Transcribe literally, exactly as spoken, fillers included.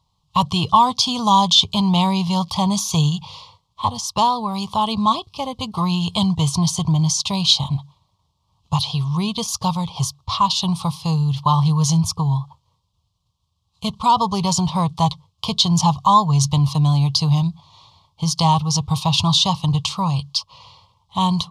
at the R T Lodge in Maryville, Tennessee, had a spell where he thought he might get a degree in business administration. But he rediscovered his passion for food while he was in school. It probably doesn't hurt that kitchens have always been familiar to him. His dad was a professional chef in Detroit, and